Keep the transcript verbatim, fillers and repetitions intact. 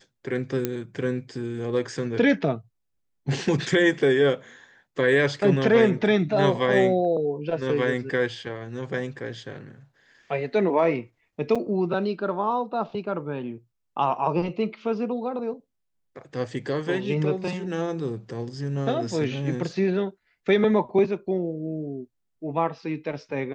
Trent, Trent Alexander. Treta. O Trent, yeah. Pá, eu acho que ele Ai, não vai, Trent, en- Trent. não vai, Oh, oh, já não sei, já vai sei. encaixar, não vai encaixar, meu. Ai, então não vai. Então o Dani Carvalho está a ficar velho. Ah, alguém tem que fazer o lugar dele. Pá, está a ficar velho Eles e está ainda têm. lesionado, está lesionado, Ah, a pois, cena e é essa. precisam. Foi a mesma coisa com o, o Barça e o Ter Stegen.